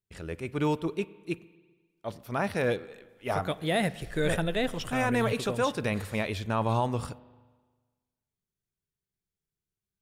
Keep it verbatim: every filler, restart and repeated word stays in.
eigenlijk. Ik bedoel, toen ik, ik als van eigen... Ja, Vaka- jij hebt je keurig nee, aan de regels gehouden. Ja, nee, maar ik zat wel te denken van, ja, is het nou wel handig